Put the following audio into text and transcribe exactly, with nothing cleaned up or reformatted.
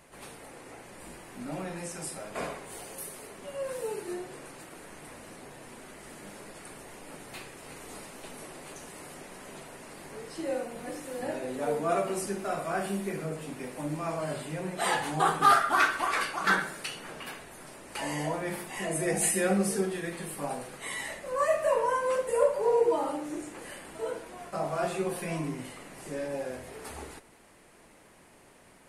Não é necessário. Eu te amo, mas tu é. É, e agora você tá vagem interrupting, que é quando uma vagina interrompe o homem exercendo o seu direito de fala. Vai tomar no teu cu, Marcos. Tá vagem ofende, que é